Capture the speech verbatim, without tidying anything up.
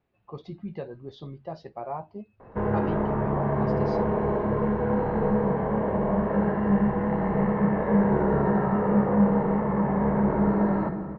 costituita da due sommità separate, aventi però la stessa forma.